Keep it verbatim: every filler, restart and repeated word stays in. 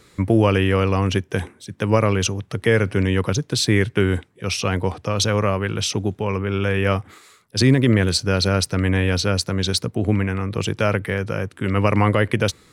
puolin, joilla on sitten, sitten varallisuutta kertynyt, joka sitten siirtyy jossain kohtaa seuraaville sukupolville. Ja, ja siinäkin mielessä tämä säästäminen ja säästämisestä puhuminen on tosi tärkeää. Että kyllä me varmaan kaikki tästä